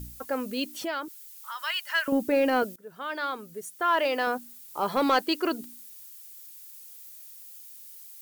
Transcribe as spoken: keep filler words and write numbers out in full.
अस्माकं वीथ्याम् अवैधरूपेण गृहाणां विस्तारेण अहम् अतिक्रुद्ध